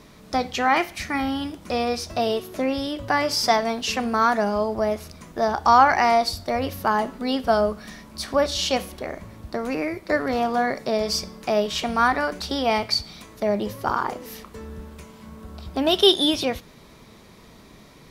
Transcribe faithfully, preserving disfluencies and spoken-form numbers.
The drivetrain is a three by seven Shimano with the R S thirty-five Revo twist shifter. The rear derailleur is a Shimano T X thirty-five. They make it easier